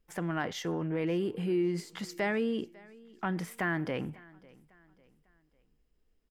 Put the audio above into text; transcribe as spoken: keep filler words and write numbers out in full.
someone like Sean, really, who's just very understanding.